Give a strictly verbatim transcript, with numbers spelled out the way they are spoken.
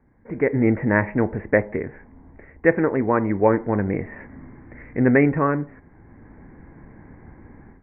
to get an international perspective. Definitely one you won't want to miss. In the meantime,